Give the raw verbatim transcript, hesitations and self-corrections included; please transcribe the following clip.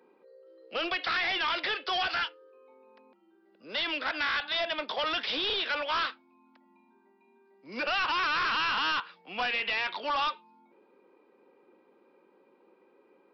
มึงไปตายให้นอนขึ้นตัวซะนิ่มขนาดนี้เนี่ยมันคนหรือขี้กันวะไม่ได้แดกกูหรอก